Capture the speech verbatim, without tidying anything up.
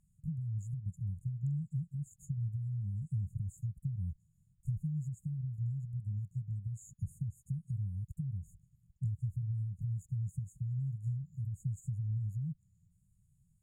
Próbujemy zrobić metodę i ostrzymowanie infrastruktury. Trafione zostały również budynki Bladus sześciu reaktorów. Jak informuje ukraińskie Ministerstwo Energii, rosyjscy żołnierze